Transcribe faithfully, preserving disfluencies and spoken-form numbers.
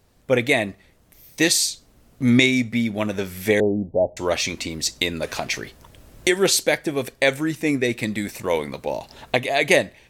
But again, this may be one of the very best rushing teams in the country, irrespective of everything they can do throwing the ball. Again,